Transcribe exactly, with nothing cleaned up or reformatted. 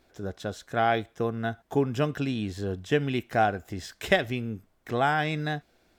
da Chas Crichton, con John Cleese, Jamie Lee Curtis, Kevin Kline,